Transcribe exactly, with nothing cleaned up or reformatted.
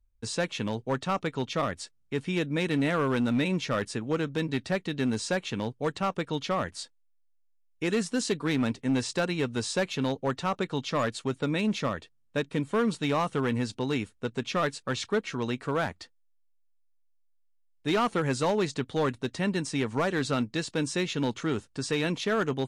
the sectional or topical charts. If he had made an error in the main charts, it would have been detected in the sectional or topical charts. It is this agreement in the study of the sectional or topical charts with the main chart that confirms the author in his belief that the charts are scripturally correct. The author has always deplored the tendency of writers on dispensational truth to say uncharitable